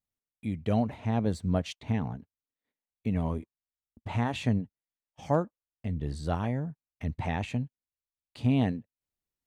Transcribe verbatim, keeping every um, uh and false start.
you don't have as much talent. You know, passion, heart and desire and passion can